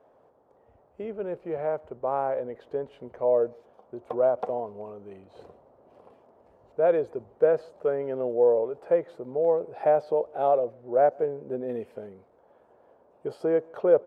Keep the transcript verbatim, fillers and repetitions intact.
even if you have to buy an extension cord that's wrapped on one of these. That is the best thing in the world. It takes the more hassle out of wrapping than anything. You'll see a clip